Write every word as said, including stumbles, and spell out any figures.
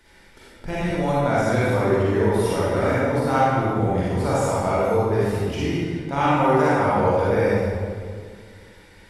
Penny منتظر خارجی استرالیا امروز در دومین روز از سفر خود به فیجی در مورد عواقب